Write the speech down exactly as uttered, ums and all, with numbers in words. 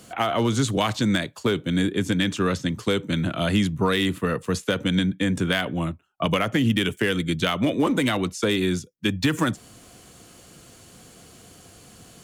I, I was just watching that clip, and it, it's an interesting clip, and uh, he's brave for for stepping in, into that one. Uh, but I think he did a fairly good job. One, one thing I would say is the difference